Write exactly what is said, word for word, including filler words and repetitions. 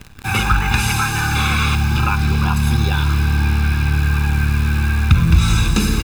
Radiografia.